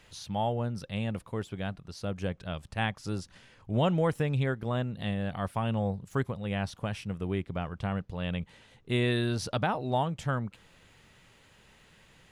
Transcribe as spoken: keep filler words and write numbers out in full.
small ones, and, of course, we got to the subject of taxes. One more thing here, Glenn, uh, our final frequently asked question of the week about retirement planning is about long-term